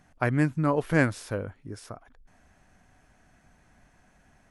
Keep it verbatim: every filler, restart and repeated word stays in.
I meant no offense, sir, he sighed.